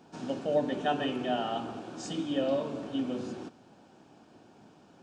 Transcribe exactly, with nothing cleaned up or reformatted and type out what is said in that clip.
Before becoming uh, C E O, he was